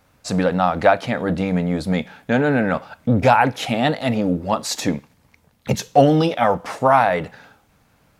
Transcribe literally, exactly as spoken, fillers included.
To be like, nah, God can't redeem and use me. No, no, no, no. God can, and he wants to. It's only our pride